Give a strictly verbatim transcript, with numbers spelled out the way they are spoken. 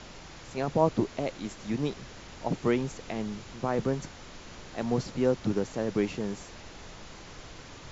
Singapore to add its unique offerings and vibrant atmosphere to the celebrations.